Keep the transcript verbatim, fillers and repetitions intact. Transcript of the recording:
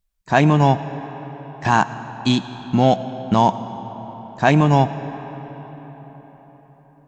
買い物、かいもの、買い物。